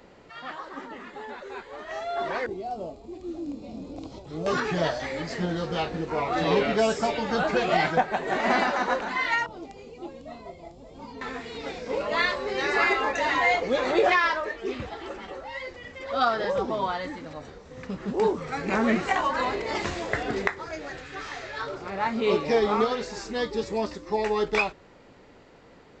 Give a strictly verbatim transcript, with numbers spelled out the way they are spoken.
Yellow. Okay, he's going to go back in the box. I hope you got a couple good pictures. we, we got him. Oh, there's a hole. I didn't see the hole. Nice. All right, I hear you. Okay, you notice the snake just wants to crawl right back.